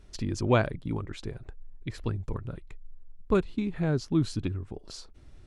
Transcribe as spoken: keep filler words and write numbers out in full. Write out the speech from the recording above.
He is a wag, you understand, explained Thorndyke. But he has lucid intervals.